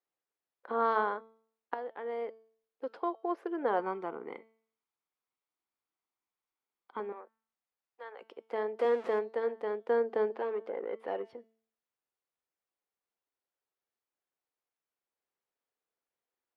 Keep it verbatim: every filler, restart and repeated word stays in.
ああ、ああれ、と投稿するならなんだろうね。あの、なんだっけ、タンタンタンタンタンタンタンタンみたいなやつあるじゃん。